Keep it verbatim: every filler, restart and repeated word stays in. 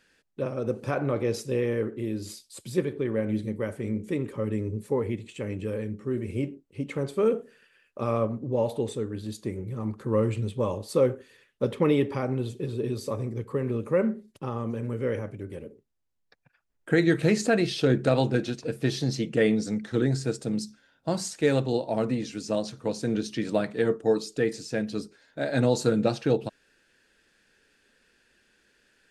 Uh, the patent, I guess, there is specifically around using a graphene thin coating for a heat exchanger and improving heat, heat transfer, um, whilst also resisting um, corrosion as well. So a twenty-year patent is, is, is, I think, the creme de la creme, um, and we're very happy to get it. Craig, your case study showed double-digit efficiency gains in cooling systems. How scalable are these results across industries like airports, data centers, and also industrial plants?